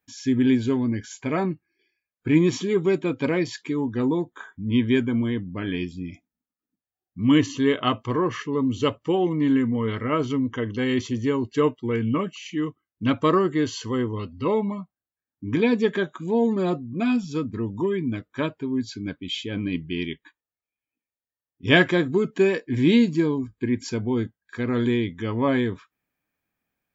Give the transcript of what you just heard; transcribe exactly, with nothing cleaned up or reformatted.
цивилизованных стран принесли в этот райский уголок неведомые болезни. Мысли о прошлом заполнили мой разум, когда я сидел теплой ночью на пороге своего дома, глядя, как волны одна за другой накатываются на песчаный берег. Я как будто видел пред собой королей Гавайев,